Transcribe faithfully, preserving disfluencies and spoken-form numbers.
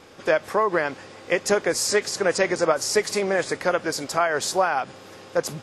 That program, it took us six, it's going to take us about sixteen minutes to cut up this entire slab. That's